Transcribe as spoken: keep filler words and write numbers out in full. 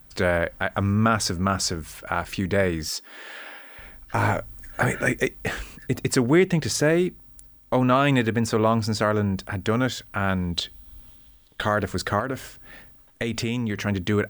uh, a massive, massive uh, few days. Uh, I mean, like, it, it, it's a weird thing to say. oh nine, it had been so long since Ireland had done it, and Cardiff was Cardiff. eighteen, you're trying to do it